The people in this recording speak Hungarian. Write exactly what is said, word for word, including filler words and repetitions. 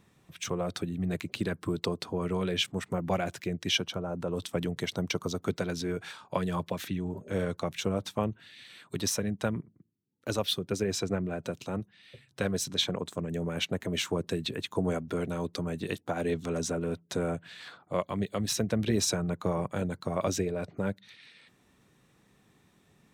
kapcsolat, hogy így mindenki kirepült otthonról, és most már barátként is a családdal ott vagyunk, és nem csak az a kötelező anya-apa-fiú kapcsolat van. Ugye szerintem ez abszolút, ez rész, ez nem lehetetlen. Természetesen ott van a nyomás. Nekem is volt egy, egy komolyabb burnoutom egy, egy pár évvel ezelőtt, ami, ami szerintem része ennek, a, ennek a, az életnek.